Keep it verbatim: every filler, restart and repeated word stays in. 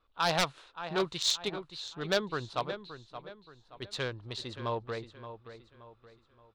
I have, I have no distinct, no distinct remembrance of it, remembrance of it, returned Missus Mowbray.